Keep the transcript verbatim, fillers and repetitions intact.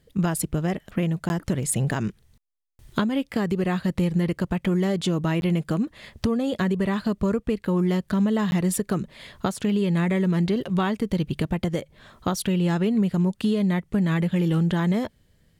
வாசிப்பவர் ரேணுகா துரைசிங்கம். அமெரிக்க அதிபராக தேர்ந்தெடுக்கப்பட்டுள்ள ஜோ பைடனுக்கும் துணை அதிபராக பொறுப்பேற்க உள்ள கமலா ஹாரிஸுக்கும் ஆஸ்திரேலிய நாடாளுமன்றில் வாழ்த்து தெரிவிக்கப்பட்டது. ஆஸ்திரேலியாவின் மிக முக்கிய நட்பு நாடுகளில் ஒன்றான